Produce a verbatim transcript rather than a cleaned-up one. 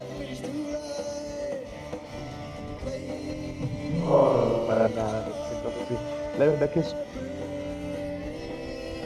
Oh, para nada. Siento que sí. La verdad que es